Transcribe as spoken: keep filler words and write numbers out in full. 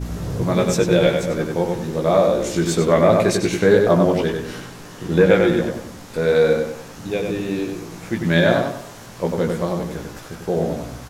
Comme Alain Seder à l'époque, il dit voilà, je ce vin-là, qu'est-ce que je fais à manger? Les réveillons. Euh, il y a des fruits de mer, encore une fois avec un très bon